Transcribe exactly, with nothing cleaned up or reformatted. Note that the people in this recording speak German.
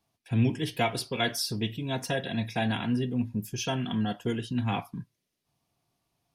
Vermutlich gab es bereits zur Wikingerzeit eine kleine Ansiedlung von Fischern am natürlichen Hafen.